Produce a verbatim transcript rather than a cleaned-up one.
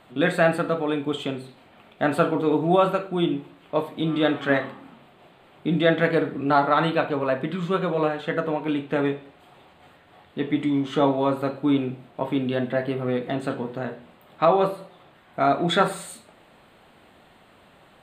Let's answer the following questions. Answer করতে হবে, who was the queen of Indian track? Indian ট্র্যাকের না রানী কাকে বলা হয়? পিটি উষাকে বলা হয়, সেটা তোমাকে লিখতে হবে যে PT Usha was the queen of Indian track, এইভাবে অ্যান্সার করতে হয়। How was উষাস